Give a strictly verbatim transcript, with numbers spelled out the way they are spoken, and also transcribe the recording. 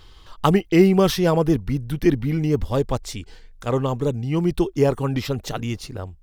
আমি এই মাসে আমাদের বিদ্যুতের বিল নিয়ে ভয় পাচ্ছি কারণ আমরা নিয়মিত এয়ার কন্ডিশন চালিয়েছিলাম।